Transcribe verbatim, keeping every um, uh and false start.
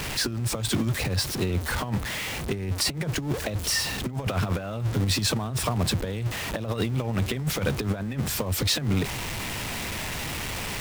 siden første udkast øh, kom. Øh, tænker du, at nu hvor der har været hvad man sige, så meget frem og tilbage, allerede inden loven er gennemført, at det vil være nemt for for eksempel